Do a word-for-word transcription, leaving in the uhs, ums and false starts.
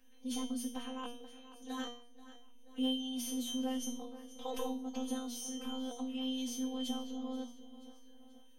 你想不是巴拉，那原因是出在什么？通通我都这样思考的。哦，原因是我小时候的。